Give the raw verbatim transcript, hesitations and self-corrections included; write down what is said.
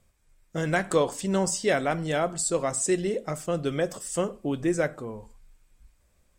Un accord financier à l'amiable sera scellé afin de mettre fin au désaccord.